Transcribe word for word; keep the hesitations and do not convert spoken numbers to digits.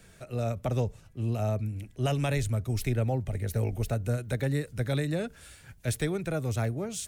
la, perdó, l'Alt Maresme, que us tira molt perquè esteu al costat de, de, Calle, de Calella, esteu entre dos aigües,